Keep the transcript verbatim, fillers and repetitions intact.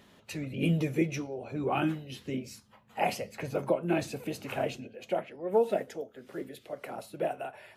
to the individual who owns these assets because they've got no sophistication of their structure. We've also talked in previous podcasts about the,